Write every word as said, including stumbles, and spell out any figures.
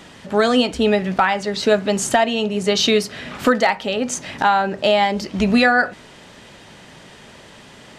Brilliant team of advisors who have been studying these issues for decades, um, and the, we are